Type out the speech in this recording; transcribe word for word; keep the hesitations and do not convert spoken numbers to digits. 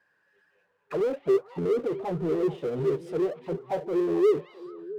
A recent compilation with selected popular riffs.